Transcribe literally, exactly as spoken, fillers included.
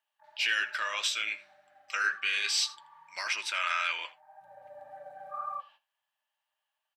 Jared Carlson, third base, Marshalltown, Iowa.